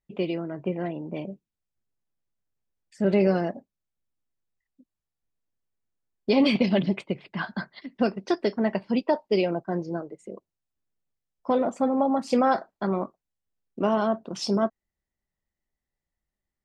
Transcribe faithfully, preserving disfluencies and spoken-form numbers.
てるようなデザインで、それが屋根ではなくて蓋。そうで、ちょっとこうなんか反り立ってるような感じなんですよ。この、そのまましま、あの、わーっとしまっ